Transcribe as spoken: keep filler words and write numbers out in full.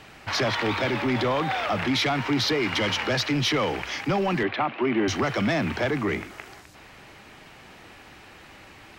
Successful pedigree dog, a Bichon Frise judged best in show. No wonder top breeders recommend pedigree.